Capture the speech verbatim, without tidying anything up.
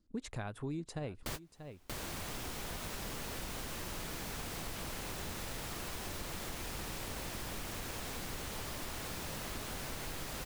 Which cards will you take? Will you take?